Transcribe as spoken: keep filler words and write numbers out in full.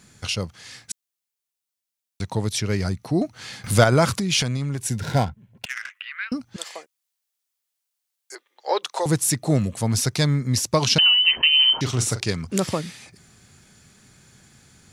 עכשיו, זה קובץ שירי הייקו, והלכתי שנים לצדך. נכון. עוד קובץ סיכום, הוא כבר מסכם מספר שנים, צריך לסכם. נכון.